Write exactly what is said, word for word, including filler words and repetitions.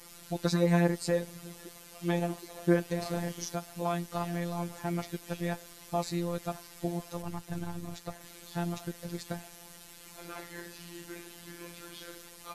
Mutta se ei häiritse meidän hyönteislähetystä lainkaan. Meillä on hämmästyttäviä asioita puhuttavana tänään noista hämmästyttävistä